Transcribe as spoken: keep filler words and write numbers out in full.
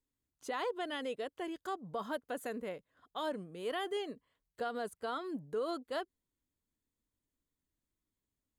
چائے بنانے کا طریقہ بہت پسند ہے اور میرا دن کم از کم دو کپ